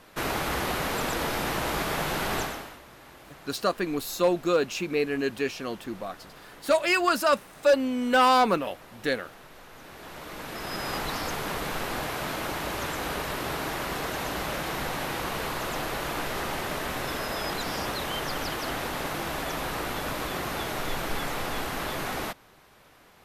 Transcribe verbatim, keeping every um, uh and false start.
The stuffing was so good, she made an additional two boxes. So it was a phenomenal dinner.